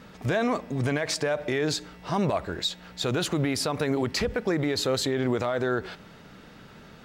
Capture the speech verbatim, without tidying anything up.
Then the next step is humbuckers. So this would be something that would typically be associated with either